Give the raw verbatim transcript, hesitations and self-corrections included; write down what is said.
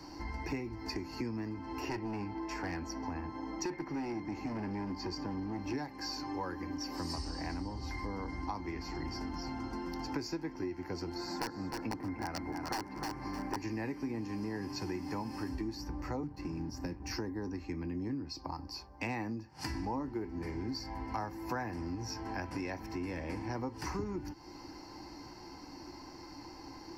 pig to human kidney transplant. Typically, the human immune system rejects organs from other animals for obvious reasons, specifically because of certain incompatible proteins. They're genetically engineered so they don't produce the proteins that trigger the human immune response. And, more good news, our friends at the F D A have approved